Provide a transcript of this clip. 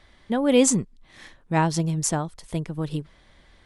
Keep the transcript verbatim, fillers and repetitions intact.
No, it isn't, rousing himself to think of what he